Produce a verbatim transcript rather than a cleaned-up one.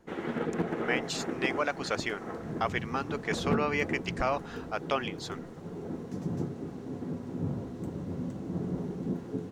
Mensch negó la acusación, afirmando que solo había criticado a Tomlinson.